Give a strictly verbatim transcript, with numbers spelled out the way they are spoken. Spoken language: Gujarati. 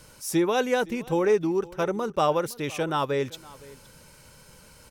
સેવાલિયાથી થોડે દૂર થર્મલ પાવર સ્ટેશન આવેલ છે.